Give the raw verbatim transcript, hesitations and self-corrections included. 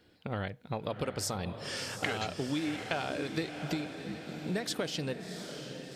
All right, I'll, I'll put up a sign. Good. Uh, we uh, the the next question that